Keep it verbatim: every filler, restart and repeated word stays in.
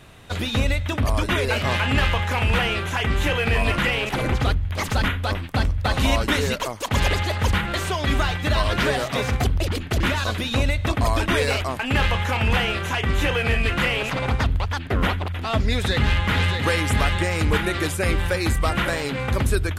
Be in it, do, do uh, yeah, it. Uh. I never come lame, type killing in uh, the game. Like, like, like, like, like, get uh, busy. Yeah, uh. It's only right that I address uh, yeah, uh. this. Gotta be in it, do, uh, do yeah, it. Uh. I never come lame, type killing in the game. Uh, music. music. Raised by game, when niggas ain't phased by fame. Come to the